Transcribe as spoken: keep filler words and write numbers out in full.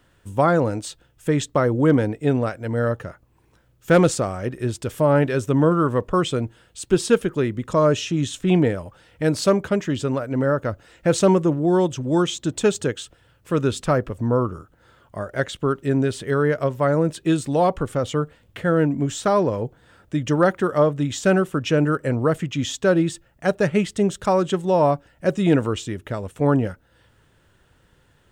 violence faced by women in Latin America. Femicide is defined as the murder of a person specifically because she's female, and some countries in Latin America have some of the world's worst statistics for this type of murder. Our expert in this area of violence is law professor Karen Musallo, the director of the Center for Gender and Refugee Studies at the Hastings College of Law at the University of California.